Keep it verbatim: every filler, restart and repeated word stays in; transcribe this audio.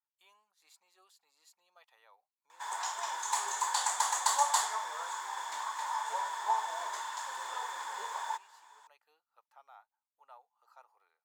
इं जिस्निजौ स्निजिस्नि मायथाइयाव सिग्रोमनायखौ होबथाना उनाव होखारहरो।